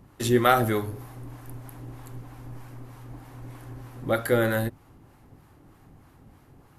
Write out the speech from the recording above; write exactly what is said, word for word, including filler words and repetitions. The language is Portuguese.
De Marvel, bacana.